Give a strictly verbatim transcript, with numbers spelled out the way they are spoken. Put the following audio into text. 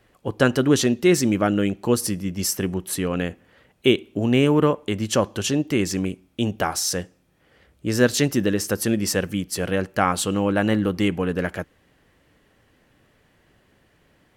ottantadue centesimi vanno in costi di distribuzione e un euro e diciotto centesimi in tasse. Gli esercenti delle stazioni di servizio in realtà sono l'anello debole della catena.